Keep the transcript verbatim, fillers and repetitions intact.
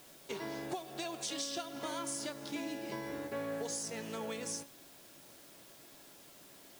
Quando eu te chamasse aqui, você não está.